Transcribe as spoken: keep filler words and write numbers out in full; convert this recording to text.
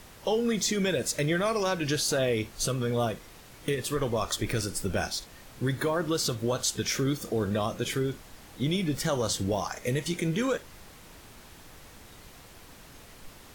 only two minutes, and you're not allowed to just say something like, it's Riddlebox because it's the best. Regardless of what's the truth or not the truth, you need to tell us why. And if you can do it